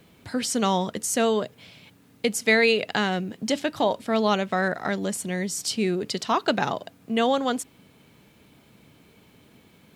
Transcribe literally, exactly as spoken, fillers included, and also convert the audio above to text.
personal. It's so, it's very um, difficult for a lot of our, our listeners to, to talk about. No one wants